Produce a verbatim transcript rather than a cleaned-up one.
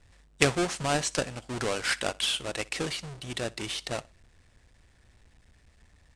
Ihr Hofmeister in Rudolstadt war der Kirchenliederdichter